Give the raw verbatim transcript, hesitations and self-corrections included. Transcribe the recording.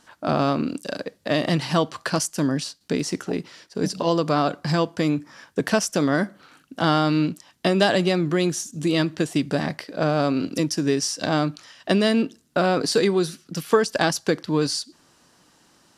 um, and help customers, basically. So it's all about helping the customer. Um, and that, again, brings the empathy back um, into this. Um, and then, uh, so it was, the first aspect was